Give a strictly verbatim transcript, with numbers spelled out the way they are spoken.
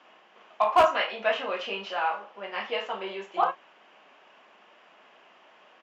Of course my impression will change lah when I hear somebody use this.